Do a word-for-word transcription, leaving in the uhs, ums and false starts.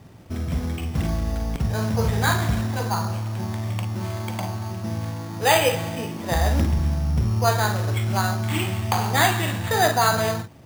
Rozpoczynamy filtrowanie. Lejek z filtrem wkładamy do szklanki i najpierw przelewamy